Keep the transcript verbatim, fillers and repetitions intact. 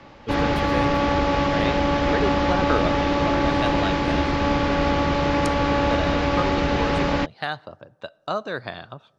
Don't you think? Right? Pretty clever on his part. I kind of like that. But uh, Pearly Wars is only half of it. The other half